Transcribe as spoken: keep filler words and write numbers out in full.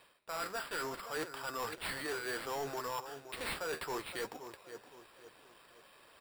بر وقت روزهای پناهجویی رضا و مونا کشور ترکیه بود.